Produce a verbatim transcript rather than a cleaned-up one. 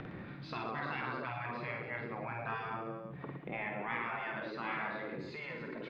So first I just got into, here's the window, and right on the other side, as you can see, is the control.